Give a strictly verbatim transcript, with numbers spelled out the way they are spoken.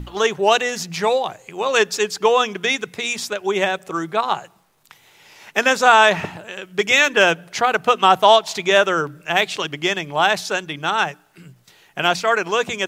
What is joy? Well, it's, it's going to be the peace that we have through God. And as I began to try to put my thoughts together, actually beginning last Sunday night, and I started looking at